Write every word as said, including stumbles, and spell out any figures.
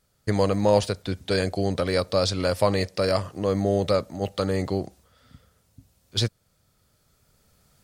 himoinen maustetyttöjen kuuntelija tai silleen fanittaja noin muuta, mutta niinku sit